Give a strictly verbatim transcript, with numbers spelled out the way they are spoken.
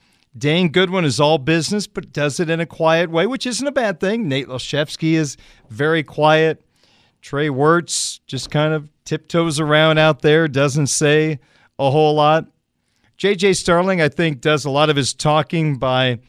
Dane Goodwin is all business, but does it in a quiet way, which isn't a bad thing. Nate Laszewski is very quiet. Trey Wirtz just kind of tiptoes around out there, doesn't say a whole lot. J J Starling, I think, does a lot of his talking by